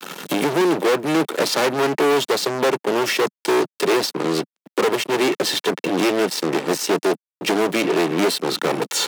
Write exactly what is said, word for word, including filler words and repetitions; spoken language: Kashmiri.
یِہُنٛد گۄڈٕنیُک ایساینمنٹ اوس دسمبر کُنوُہ شیٚتھ تہٕ ترٛیٚیس منٛز پروبیشنری اسسٹنٹ انجینئر سٕنٛدِ حیثیتہٕ جنوٗبی ریلویس منٛز گٔمٕژ